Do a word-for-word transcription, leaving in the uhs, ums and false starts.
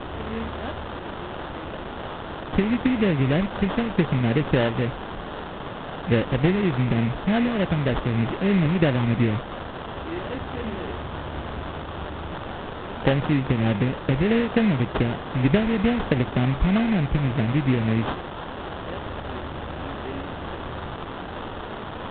Tehlikeli bölgeler kırsal kesimlerde çoğaldı. Ve haberi yüzünden hala vatandaşlarımız ölmeye devam ediyor. Komşu ülkelerde habere yakılmadıkça gıda ve diğer hastalıktan tamamen temizlendi diyemeyiz.